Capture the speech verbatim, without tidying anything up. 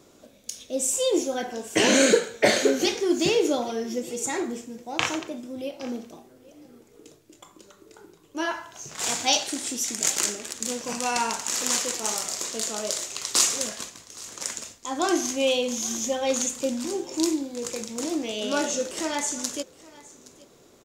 Et si je réponds faux, je jette le dé, genre je fais cinq, mais je me prends cinq têtes brûlées en même temps. Voilà. Et après, tout suicide. Donc on va commencer par préparer. Avant, je vais, je vais résister beaucoup les têtes brûlées, mais... Moi, je crains l'acidité.